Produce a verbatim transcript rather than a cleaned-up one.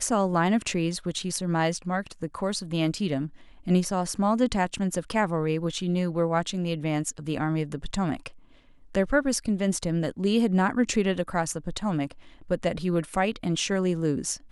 saw a line of trees which he surmised marked the course of the Antietam, and he saw small detachments of cavalry which he knew were watching the advance of the Army of the Potomac. Their purpose convinced him that Lee had not retreated across the Potomac, but that he would fight and surely lose.